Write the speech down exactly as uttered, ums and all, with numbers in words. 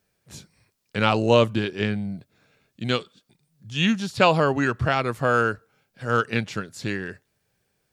and I loved it. And, you know, you just tell her we were proud of her, her entrance here.